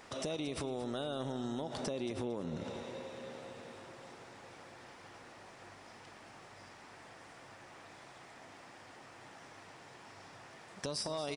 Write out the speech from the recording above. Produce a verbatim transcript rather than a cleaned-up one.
اقترفوا ما هم مقترفون. تصاعد